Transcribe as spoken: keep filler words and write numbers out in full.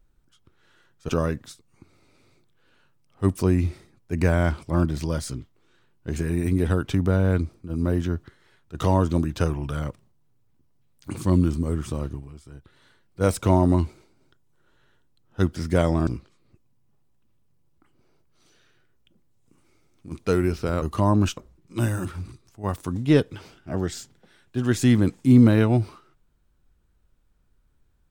strikes. Hopefully the guy learned his lesson. They said he didn't get hurt too bad, nothing major. The car's going to be totaled out from this motorcycle. I said, that's karma. Hope this guy learned. I'm going to throw this out. Karma there. Before I forget, I res- did receive an email